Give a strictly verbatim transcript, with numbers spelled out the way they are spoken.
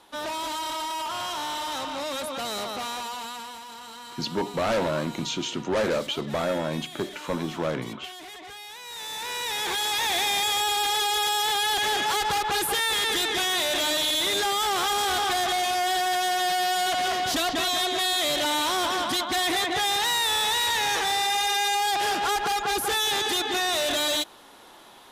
His book Byline consists of write-ups of bylines picked from his writings.